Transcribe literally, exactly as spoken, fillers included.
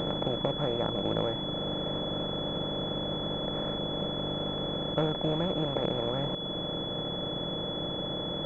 กูก็พยายามกูนะเว้ยเออกูแม่งอินไปเองเว้ย